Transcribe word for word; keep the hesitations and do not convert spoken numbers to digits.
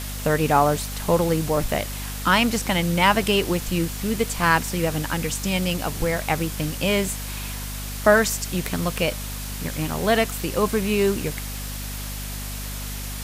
thirty dollars, totally worth it. I'm just going to navigate with you through the tabs so you have an understanding of where everything is. First, you can look at your analytics, the overview, your